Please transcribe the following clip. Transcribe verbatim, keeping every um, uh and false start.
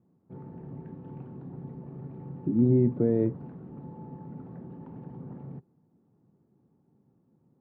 Y pues